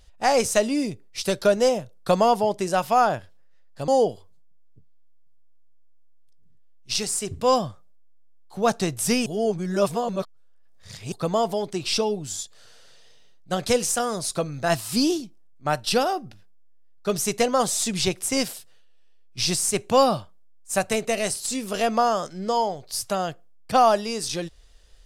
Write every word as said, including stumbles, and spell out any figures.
« Hey, salut, je te connais. Comment vont tes affaires? Comment? » Je sais pas quoi te dire. Oh, comment vont tes choses? Dans quel sens? Comme ma vie? Ma job? Comme c'est tellement subjectif. Je sais pas. Ça t'intéresse-tu vraiment? Non, tu t'en calisses. Je...